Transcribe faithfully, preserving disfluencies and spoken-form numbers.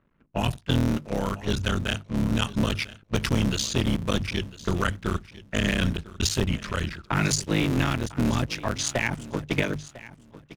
often, or is there that not much between the city budget director and the city treasurer? Honestly, not as much. Our staffs work together.